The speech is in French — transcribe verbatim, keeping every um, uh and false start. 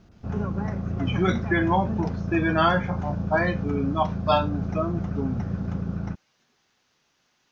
Il joue actuellement pour Stevenage en prêt de Northampton Town.